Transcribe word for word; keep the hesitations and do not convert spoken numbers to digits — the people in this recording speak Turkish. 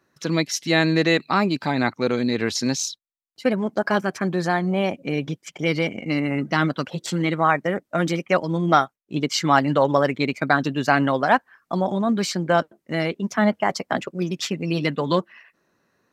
Arttırmak isteyenlere hangi kaynakları önerirsiniz? Şöyle, mutlaka zaten düzenli, eee, gittikleri, eee, dermatolog hekimleri vardır. Öncelikle onunla iletişim hâlinde olmaları gerekiyor bence düzenli olarak ama onun dışında, eee, internet gerçekten çok bilgi kirliliğiyle dolu.